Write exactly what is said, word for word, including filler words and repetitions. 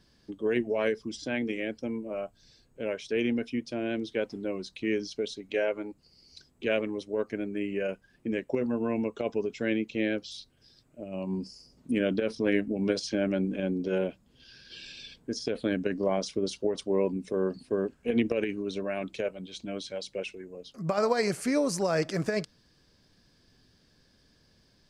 Great wife who sang the anthem uh, at our stadium a few times. Got to know his kids, especially Gavin. Gavin was working in the uh, in the equipment room a couple of the training camps. Um, you know, definitely will miss him, and and uh, it's definitely a big loss for the sports world, and for for anybody who was around Kevin just knows how special he was. By the way, it feels like, and thank